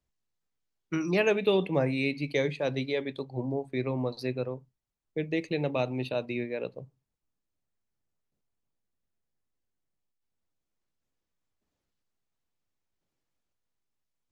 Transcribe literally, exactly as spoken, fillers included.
हम्म, यार अभी तो तुम्हारी एज ही क्या है शादी की, अभी तो घूमो फिरो मजे करो, फिर देख लेना बाद में शादी वगैरह तो।